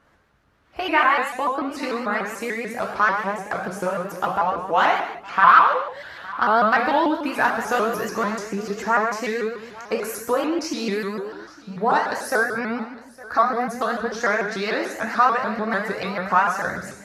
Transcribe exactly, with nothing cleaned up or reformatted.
Hey guys, welcome to my series of podcast episodes about what? How? Um, my goal with these episodes is going to be to try to explain to you what a certain comprehensive input strategy is and how to implement it in your classrooms.